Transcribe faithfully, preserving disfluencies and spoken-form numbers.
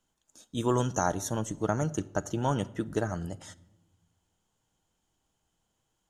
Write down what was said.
I volontari sono sicuramente il patrimonio più grande